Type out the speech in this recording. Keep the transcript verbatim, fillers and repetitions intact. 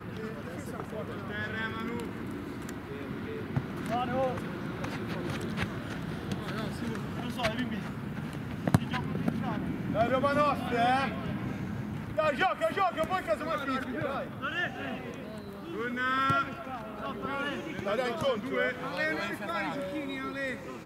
Terre Manu! Manu! Non so, dimmi! Ti gioco di strada! Dai, roba nostra, eh! Dai, gioca, gioca, poi caso mai fischi, dai! Una! Dai, dai, con due! Ale, non mi fare i giochini, Ale!